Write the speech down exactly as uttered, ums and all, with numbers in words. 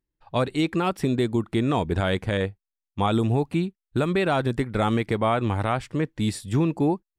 और एकनाथ शिंदे गुट के नौ विधायक है। मालूम हो कि लंबे राजनीतिक ड्रामे के बाद महाराष्ट्र में तीस जून को